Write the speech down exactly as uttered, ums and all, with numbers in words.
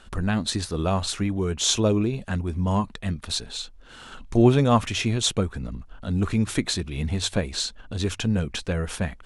pronounces the last three words slowly and with marked emphasis, pausing after she has spoken them and looking fixedly in his face as if to note their effect.